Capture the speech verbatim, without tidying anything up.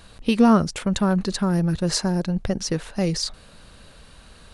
He glanced from time to time at her sad and pensive face.